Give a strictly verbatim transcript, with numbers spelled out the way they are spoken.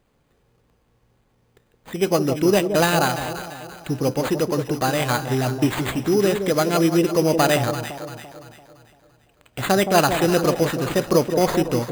Así que cuando tú declaras tu propósito con tu pareja y las vicisitudes que van a vivir como pareja, esa declaración de propósito, ese propósito